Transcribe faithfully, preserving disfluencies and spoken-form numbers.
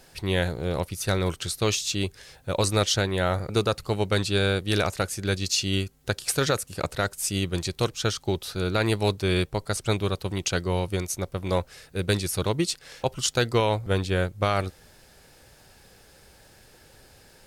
oficjalne uroczystości, oznaczenia. Dodatkowo będzie wiele atrakcji dla dzieci, takich strażackich atrakcji, będzie tor przeszkód, lanie wody, pokaz sprzętu ratowniczego, więc na pewno będzie co robić. Oprócz tego będzie bar.